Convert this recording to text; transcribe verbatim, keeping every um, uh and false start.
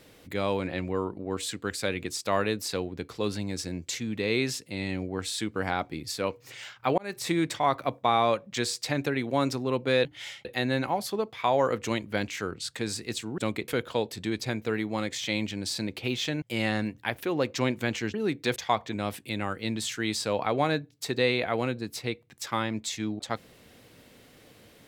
go, and, and we're we're super excited to get started. So the closing is in two days, and we're super happy. So I wanted to talk about just ten thirty-ones a little bit, and then also the power of joint ventures, because it's really don't get difficult to do a ten thirty-one exchange and a syndication. And I feel like joint ventures really diff talked enough in our industry. So I wanted today, I wanted to take the time to talk